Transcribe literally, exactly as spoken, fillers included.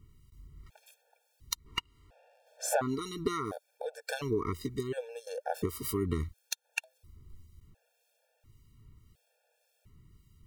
Sandana da odi kan wo afibiam ne ye afefufuru da